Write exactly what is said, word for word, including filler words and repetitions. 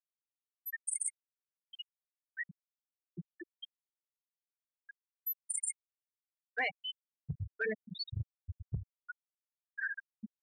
Ouais, voilà.